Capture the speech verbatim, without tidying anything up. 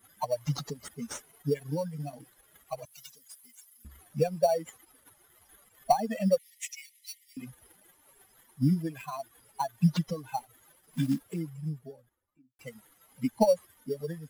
our digital space. We are rolling out our digital space. Young guys, by the end of next year, we will have a digital hub in every ward in Kenya, because we have already